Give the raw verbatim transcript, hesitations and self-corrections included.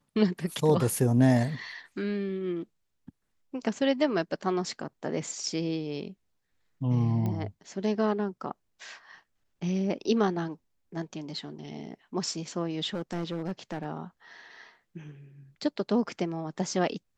の時は。そうですよね。うん。なんかそれでもやっぱ楽しかったですし、うえーん。それがなんか、えー今なん、なんて言うんでしょうね。もしそういう招待状が来たら、うん、ちょっと遠くても私は行っ